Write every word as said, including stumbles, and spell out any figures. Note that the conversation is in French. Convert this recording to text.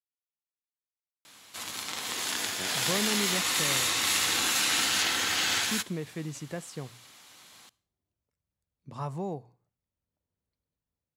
Bon anniversaire. Toutes mes félicitations. Bravo.